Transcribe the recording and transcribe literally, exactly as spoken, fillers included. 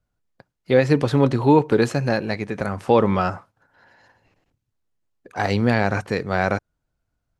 Iba a decir poción multijugos, pero esa es la, la que te transforma. Ahí me agarraste, me agarraste.